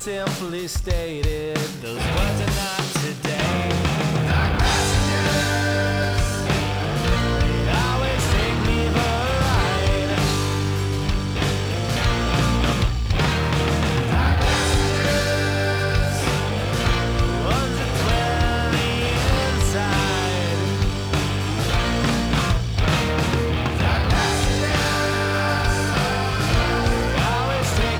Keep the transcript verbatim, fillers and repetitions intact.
Simply stated, those words are not today. The passengers always take me for a ride. The passengers, ones that dwell inside. The passengers always take